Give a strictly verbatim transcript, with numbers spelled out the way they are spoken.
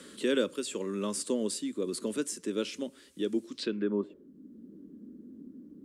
qui elle après sur l'instant aussi, quoi, parce qu'en fait c'était vachement, il y a beaucoup de scènes d'émotion.